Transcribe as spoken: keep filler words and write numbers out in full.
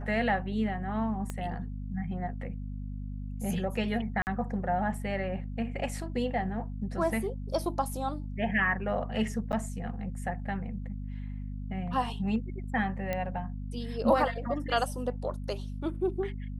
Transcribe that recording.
de la vida, ¿no? O sea, Sí, imagínate, es sí, lo que sí, ellos sí. están acostumbrados a hacer, es, es, es su vida, ¿no? Pues Entonces, sí, es su pasión. dejarlo es su pasión, exactamente. Eh, Ay, Muy interesante, de verdad. sí, Bueno, ojalá entonces, encontraras un deporte.